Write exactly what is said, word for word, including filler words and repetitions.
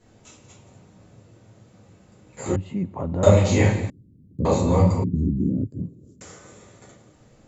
какие подарки по знакам зодиака